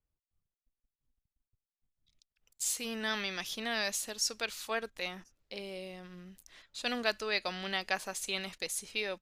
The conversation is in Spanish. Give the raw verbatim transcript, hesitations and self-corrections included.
Sí, no, me imagino debe ser súper fuerte. Em, yo nunca tuve como una casa así en específico,